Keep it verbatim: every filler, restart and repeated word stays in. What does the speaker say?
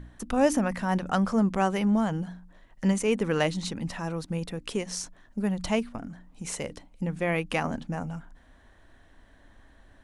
Suppose I'm a kind of uncle and brother in one, and as either relationship entitles me to a kiss, I'm going to take one, he said, in a very gallant manner.